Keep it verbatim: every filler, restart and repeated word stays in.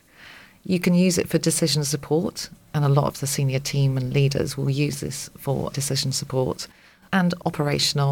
You can use it for decision support, and a lot of the senior team and leaders will use this for decision support and operational